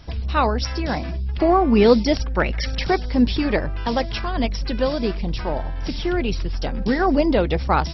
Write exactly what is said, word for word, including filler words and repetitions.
power steering, four-wheel disc brakes, trip computer, electronic stability control, security system, rear window defroster,